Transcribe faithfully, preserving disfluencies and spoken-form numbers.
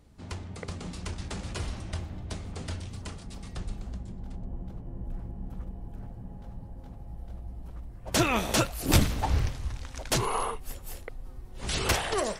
Ugh!